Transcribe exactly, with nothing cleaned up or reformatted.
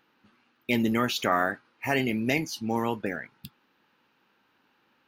And the North Star had an immense moral bearing.